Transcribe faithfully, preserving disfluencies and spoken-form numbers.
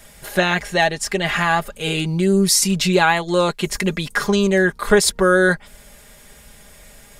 fact that it's going to have a new C G I look. It's going to be cleaner, crisper.